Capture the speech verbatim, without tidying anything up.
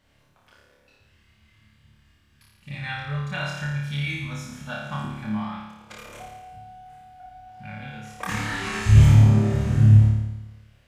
Okay, now the real test. Turn the key, listen for that pump to come on. There it is.